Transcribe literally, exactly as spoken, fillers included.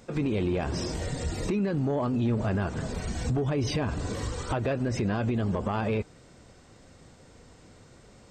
Sabi ni Elias, tingnan mo ang iyong anak. Buhay siya. Agad na sinabi ng babae,